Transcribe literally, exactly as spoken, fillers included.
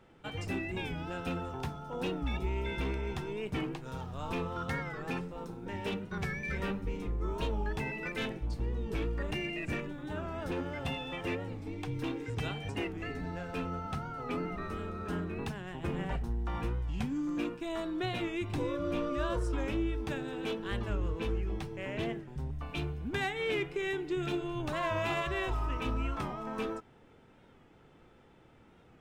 To be loved, oh yeah, the heart of a man can be broken to crazy love. He's got to be loved, oh my, my, my. You can make him your slave girl, I know you can. Make him do anything you want.